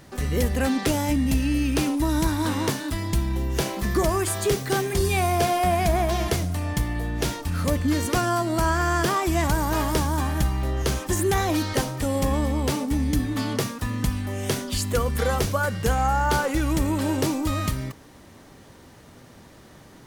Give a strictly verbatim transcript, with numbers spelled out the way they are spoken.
Ветром гонима в гости ко мне, хоть не звала я, знает о том, что пропадаю